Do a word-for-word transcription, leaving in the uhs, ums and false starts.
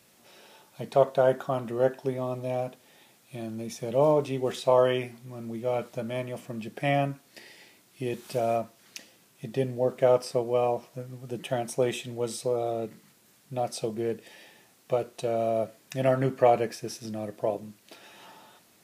I talked to Icon directly on that, and they said, oh gee, we're sorry, when we got the manual from Japan it uh, it didn't work out so well. The, the translation was uh, not so good, but uh, in our new products this is not a problem.